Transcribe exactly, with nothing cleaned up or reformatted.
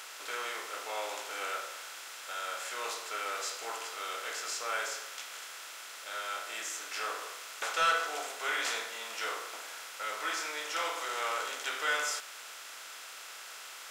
To tell you about the uh, first uh, sport uh, exercise uh, is jerk. The type of breathing in jerk. Uh, breathing in jerk uh, it depends